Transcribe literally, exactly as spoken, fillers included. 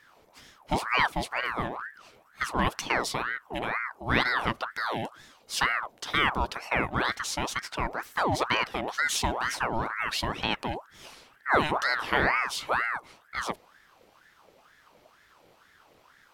his wife is ready to go. His wife tells him, you know, why do you have to be so terrible to her? We need to say such terrible things about him. He's so miserable, you're so happy. Oh, indeed he is. He is a